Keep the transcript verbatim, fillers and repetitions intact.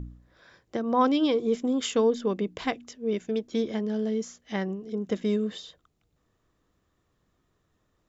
The morning and evening shows will be packed with meaty analysis and interviews.